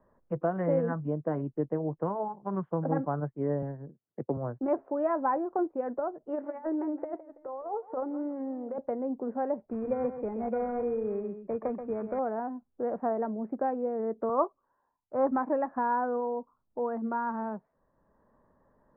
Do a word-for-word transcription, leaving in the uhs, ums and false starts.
¿Qué tal el Sí, ambiente ahí? ¿Te, te gustó o no sos o muy sea, fan así de, de cómo es? me fui a varios conciertos y realmente todos son, depende incluso del estilo, del género del, del concierto, ¿verdad? De- o sea, de la música y de, de todo. Es más relajado o es más,